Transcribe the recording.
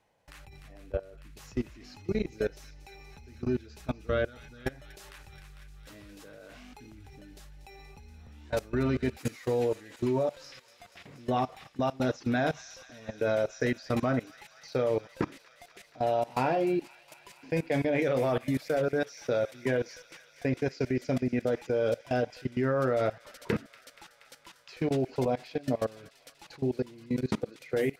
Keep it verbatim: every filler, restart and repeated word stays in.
And uh, if you can see, if you squeeze this, the glue just comes right up there, and uh, you can have really good control of your glue ups, a lot, lot less mess, and uh, save some money. So uh, I think I'm going to get a lot of use out of this. Uh, if you guys think this would be something you'd like to add to your uh, tool collection or tool that you use for the trade,